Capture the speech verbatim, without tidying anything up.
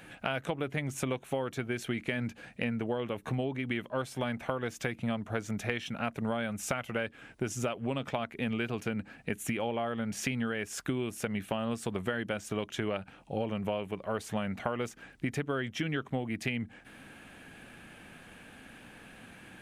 Uh, a couple of things to look forward to this weekend in the world of camogie. We have Ursuline Thurles taking on Presentation Athenry on Saturday. This is at one o'clock in Littleton. It's the All-Ireland Senior A Schools semi-final, so the very best of luck to uh, all involved with Ursuline Thurles. The Tipperary Junior Camogie team